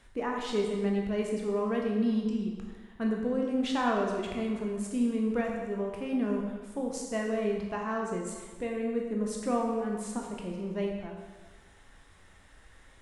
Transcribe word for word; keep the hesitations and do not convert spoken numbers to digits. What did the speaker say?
The ashes in many places were already knee-deep, and the boiling showers which came from the steaming breath of the volcano forced their way into the houses, bearing with them a strong and suffocating vapour.